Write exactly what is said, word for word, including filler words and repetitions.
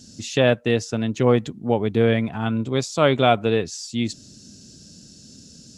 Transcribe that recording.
shared this and enjoyed what we're doing. And we're so glad that it's used.